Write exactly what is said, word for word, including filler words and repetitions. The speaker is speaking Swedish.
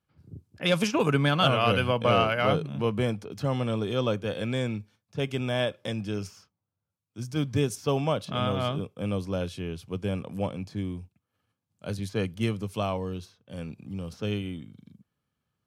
Jag förstår vad du menar. Okay. Ja, det var bara, yeah, ja. But, but being terminally ill like that, and then taking that and just this dude did so much in uh-huh. those in those last years, but then wanting to, as you said, give the flowers and you know say